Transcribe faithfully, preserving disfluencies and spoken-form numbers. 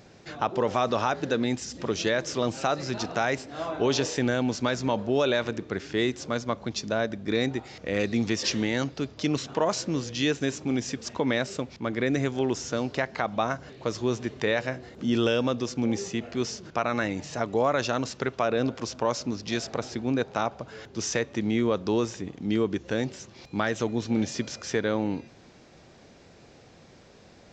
Aprovado rapidamente esses projetos, lançados editais, hoje assinamos mais uma boa leva de prefeitos, mais uma quantidade grande é, de investimento, que nos próximos dias nesses municípios começam uma grande revolução, que é acabar com as ruas de terra e lama dos municípios paranaenses. Agora já nos preparando para os próximos dias para a segunda etapa dos sete mil a doze mil habitantes, mais alguns municípios que serão